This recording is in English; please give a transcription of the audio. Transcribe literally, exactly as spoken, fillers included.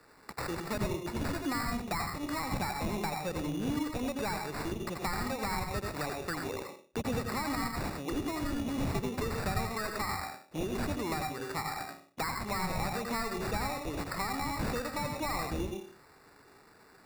He's putting peace of mind back in car shopping by putting you in the driver's seat to find a ride that's right for you. Because at CarMax, we believe you shouldn't just settle for a car. You should love your car. That's why every car we sell is CarMax certified quality